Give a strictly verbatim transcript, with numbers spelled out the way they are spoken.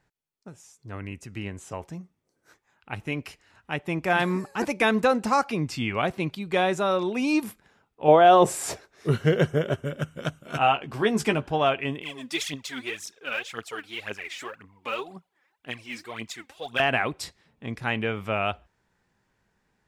There's no need to be insulting. I think I think I'm I think I'm done talking to you. I think you guys ought to leave, or else. uh, Grin's gonna pull out, in, in addition to his uh, short sword, he has a short bow, and he's going to pull that out and kind of uh,